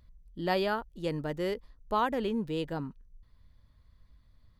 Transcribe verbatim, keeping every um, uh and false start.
லயா என்பது பாடலின் வேகம்.